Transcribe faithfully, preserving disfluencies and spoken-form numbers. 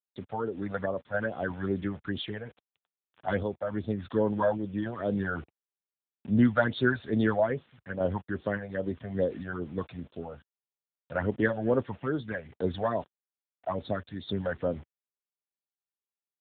support at We Live on a Planet. I really do appreciate it. I hope everything's going well with you and your new ventures in your life, and I hope you're finding everything that you're looking for. And I hope you have a wonderful Thursday as well. I'll talk to you soon, my friend.